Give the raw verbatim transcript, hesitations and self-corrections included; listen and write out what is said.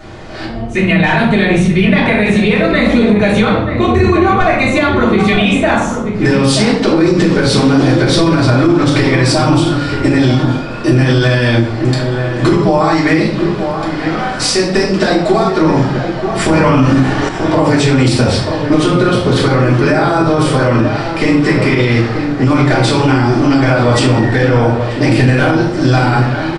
Señalaron que la disciplina que recibieron en su educación contribuyó para que sean profesionistas. De los ciento veinte personas, personas, alumnos que egresamos en el, en el eh, grupo A y B, setenta y cuatro fueron profesionistas. Los otros pues fueron empleados, fueron gente que no alcanzó una, una graduación, pero en general la